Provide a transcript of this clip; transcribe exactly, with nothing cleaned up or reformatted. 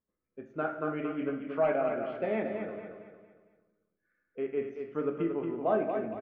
It's not for me to even try to understand, really. It's for the people who like, and